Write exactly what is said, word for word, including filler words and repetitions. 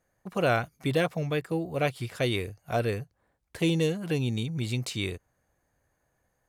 फोरा बिदा-फंबायखौ राखि खायो आरो थैनो रोङिनि मिजिं थियो।